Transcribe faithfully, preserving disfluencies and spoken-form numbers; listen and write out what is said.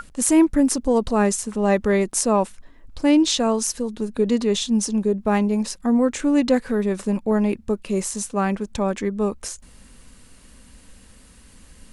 The same principle applies to the library itself. Plain shelves filled with good editions and good bindings are more truly decorative than ornate bookcases lined with tawdry books.